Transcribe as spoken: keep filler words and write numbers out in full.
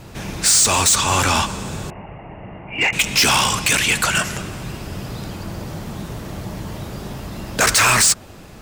سازها را یک جا گریه کنم. در ترس